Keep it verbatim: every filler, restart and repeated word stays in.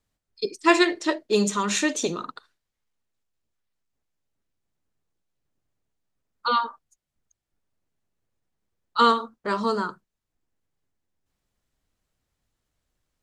他是他隐藏尸体嘛？啊啊，然后呢？